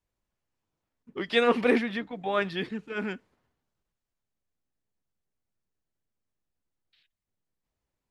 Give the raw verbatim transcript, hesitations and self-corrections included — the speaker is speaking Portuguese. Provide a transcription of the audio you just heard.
O que não prejudica o bonde.